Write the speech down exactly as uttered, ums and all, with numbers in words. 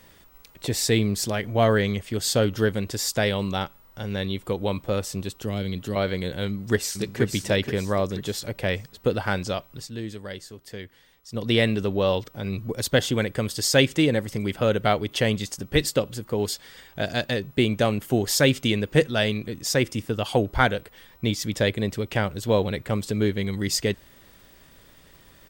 it just seems like worrying if you're so driven to stay on that, and then you've got one person just driving and driving and, and risks that could risks, be taken risks, rather than risks. just, okay, let's put the hands up, let's lose a race or two. It's not the end of the world, and especially when it comes to safety and everything we've heard about with changes to the pit stops, of course, uh, uh, being done for safety in the pit lane, safety for the whole paddock needs to be taken into account as well when it comes to moving and rescheduling.